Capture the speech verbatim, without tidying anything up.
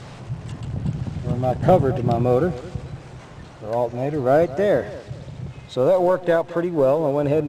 Or my cover to my motor, or alternator right there. So that worked out pretty well. I went ahead and